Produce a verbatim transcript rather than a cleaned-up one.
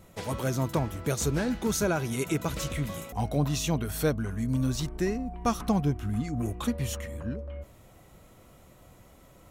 Représentants du personnel qu'aux salariés et particuliers, en conditions de faible luminosité, par temps de pluie ou au crépuscule,